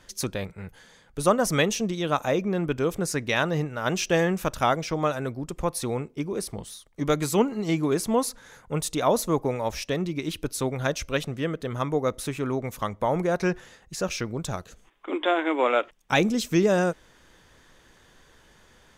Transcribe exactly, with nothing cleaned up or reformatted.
zu denken. Besonders Menschen, die ihre eigenen Bedürfnisse gerne hinten anstellen, vertragen schon mal eine gute Portion Egoismus. Über gesunden Egoismus und die Auswirkungen auf ständige Ich-Bezogenheit sprechen wir mit dem Hamburger Psychologen Frank Baumgärtel. Ich sage schönen guten Tag. Guten Tag, Herr Bollert. Eigentlich will ja